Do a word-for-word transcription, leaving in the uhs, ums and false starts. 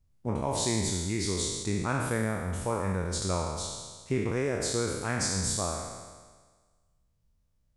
um Aufsehen zu Jesus, dem Anfänger und Vollender des Glaubens. Hebräer zwölf, eins und zwei.